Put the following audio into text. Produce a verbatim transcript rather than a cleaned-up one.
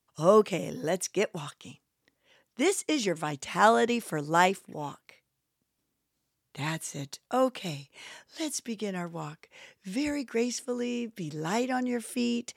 Okay, let's get walking. This is your Vitality for Life walk. That's it. Okay, let's begin our walk. Very gracefully, be light on your feet.